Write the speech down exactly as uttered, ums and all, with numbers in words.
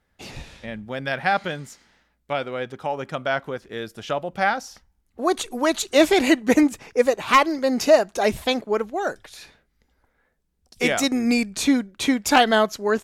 And when that happens, by the way, the call they come back with is the shovel pass. Which, which, if it had been, if it hadn't been tipped, I think would have worked. It yeah. didn't need two two timeouts worth